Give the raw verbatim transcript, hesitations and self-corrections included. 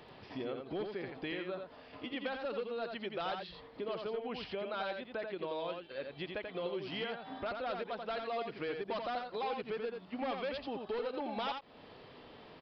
esse ano, com certeza, e diversas outras atividades que nós estamos buscando na área de, tecnologia, de tecnologia para trazer para a cidade de Lauro de Freitas e botar Lauro de Freitas de uma vez por todas no mapa